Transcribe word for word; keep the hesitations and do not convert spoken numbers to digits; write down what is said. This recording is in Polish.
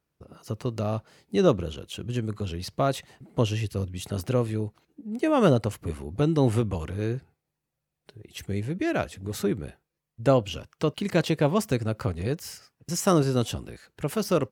za to da niedobre rzeczy. Będziemy gorzej spać, może się to odbić na zdrowiu. Nie mamy na to wpływu. Będą wybory, to idźmy i wybierać, głosujmy. Dobrze, to kilka ciekawostek na koniec ze Stanów Zjednoczonych. Profesor